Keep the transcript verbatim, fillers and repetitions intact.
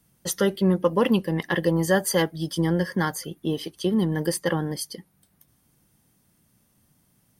стойкими поборниками Организации Объединенных Наций и эффективной многосторонности.